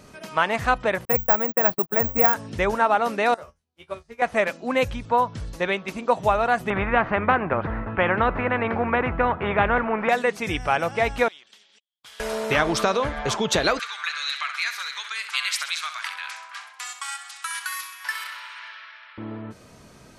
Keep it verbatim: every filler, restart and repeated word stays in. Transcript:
maneja perfectamente la suplencia de una Balón de Oro y consigue hacer un equipo de veinticinco jugadoras divididas en bandos, pero no tiene ningún mérito y ganó el Mundial de chiripa, lo que hay que oír. ¿Te ha gustado? Escucha el audio completo del partidazo de COPE en esta misma página.